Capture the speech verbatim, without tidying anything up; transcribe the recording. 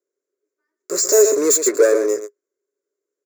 поставь мишки гамми